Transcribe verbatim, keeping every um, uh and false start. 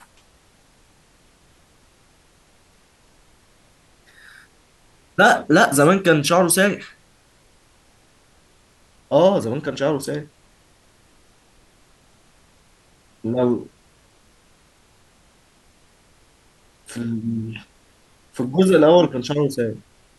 لا لا، زمان كان شعره سايح. اه زمان كان شعره سايح. لو في ال- في الجزء الاول كان شعره سايح.